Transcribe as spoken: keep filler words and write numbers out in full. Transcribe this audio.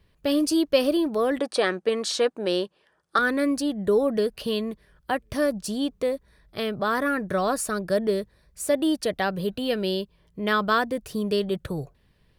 पंहिंजी पहिरीं world championship में आनंद जी डोड़ खेनि अठ जीत ऐं ॿारहां ड्रॉ सां गॾु सॼी चटाभेटीअ में नाबाद थींदे ॾिठो।